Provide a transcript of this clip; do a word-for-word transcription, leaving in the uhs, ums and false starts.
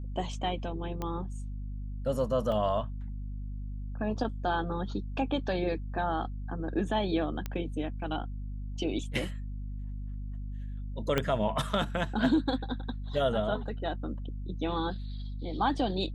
出したいと思います。どうぞどうぞ。これちょっとあの引っ掛けというかあのうざいようなクイズやから注意して怒るかもどうぞ。その時はその時いきます。え魔女に